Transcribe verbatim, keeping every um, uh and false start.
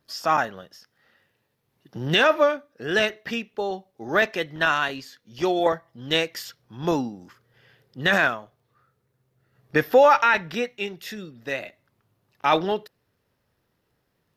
silence. Never let people recognize your next move. Now, before I get into that, I want